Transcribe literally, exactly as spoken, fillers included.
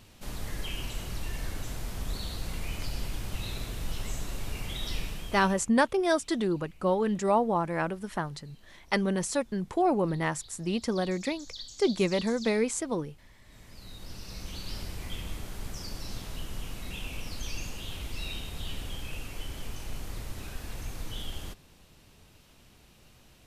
Thou hast nothing else to do but go and draw water out of the fountain, and when a certain poor woman asks thee to let her drink, to give it her very civilly.